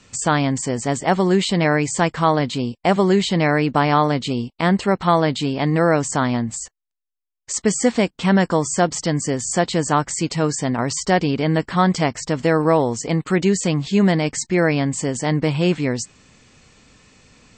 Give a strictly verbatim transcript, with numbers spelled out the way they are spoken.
sciences as evolutionary psychology, evolutionary biology, anthropology and neuroscience. Specific chemical substances such as oxytocin are studied in the context of their roles in producing human experiences and behaviors.